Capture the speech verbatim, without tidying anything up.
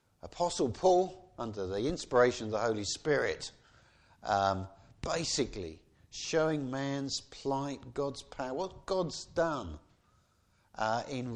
Apostle Paul, under the inspiration of the Holy Spirit, um, basically showing man's plight, God's power, what God's done uh, in